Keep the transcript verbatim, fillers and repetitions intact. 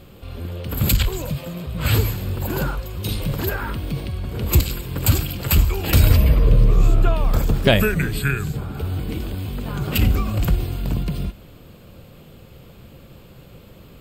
Okay. Finish him.